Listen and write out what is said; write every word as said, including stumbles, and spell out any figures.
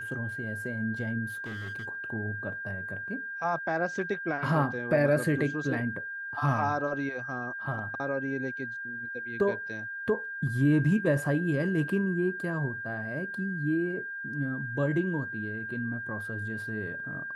दूसरों से ऐसे एंजाइम्स को लेके खुद को वो करता है करके। हाँ, पैरासिटिक प्लांट हाँ होते हैं वो, मतलब पैरासिटिक दूसरों से प्लांट। हाँ आहार और ये, हाँ हाँ। आहार और ये लेके ज- मतलब ये तो करते हैं। तो ये भी वैसा ही है, लेकिन ये क्या होता है कि ये बर्डिंग होती है एक इनमें प्रोसेस, जैसे